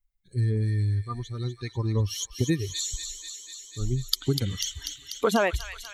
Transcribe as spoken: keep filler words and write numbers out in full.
Eh, vamos adelante con los quereres. Cuéntanos. Pues a ver,